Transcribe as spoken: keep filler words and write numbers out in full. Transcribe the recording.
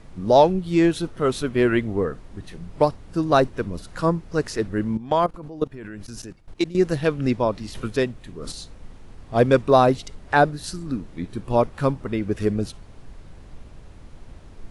Long years of persevering work, which have brought to light the most complex and remarkable appearances that any of the heavenly bodies present to us. I am obliged absolutely to part company with him as